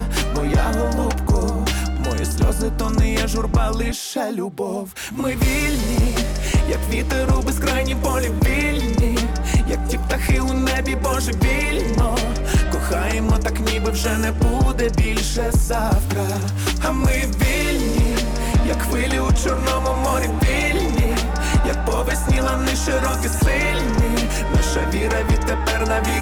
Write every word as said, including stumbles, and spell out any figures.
моя голубко, мої сльози то не є журба, лише любов. Ми вільні, як вітер у безкрайнім полі, вільні, як ті птахи у небі божевільно. Кохаємо так, ніби вже не буде більше завтра. А ми вільні, як хвилі у Чорному морі, вільні, як по весні лани широкі, сильні. Наша віра відтепер навік.